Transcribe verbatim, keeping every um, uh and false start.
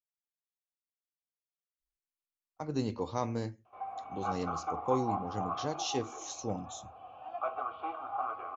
A gdy nie kochamy, doznajemy spokoju i możemy grzać się w słońcu.